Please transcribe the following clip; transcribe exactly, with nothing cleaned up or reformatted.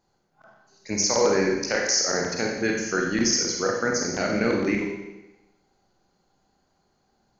Consolidated texts are intended for use as reference and have no legal